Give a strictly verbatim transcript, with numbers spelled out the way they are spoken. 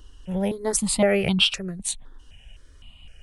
Only necessary instruments.